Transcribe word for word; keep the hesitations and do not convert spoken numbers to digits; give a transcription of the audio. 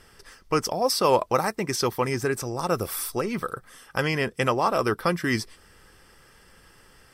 But it's also, what I think is so funny is that it's a lot of the flavor. I mean, in, in a lot of other countries,